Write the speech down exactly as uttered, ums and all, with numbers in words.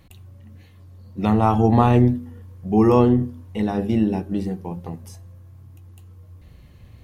Dans la Romagne, Bologne est la ville la plus importante.